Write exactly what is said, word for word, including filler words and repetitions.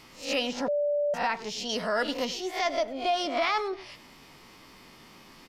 changed her back to she, her because she said that they, them